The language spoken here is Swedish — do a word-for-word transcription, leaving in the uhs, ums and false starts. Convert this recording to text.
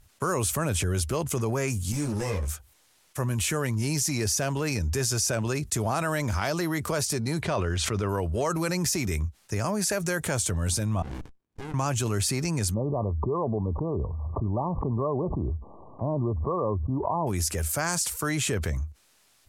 Burrow's furniture is built for the way you live. From ensuring easy assembly and disassembly to honoring highly requested new colors for their award-winning seating, they always have their customers in mind. Modular seating is made out of durable materials to last and grow with you. And with Burrow, you always get fast, free shipping.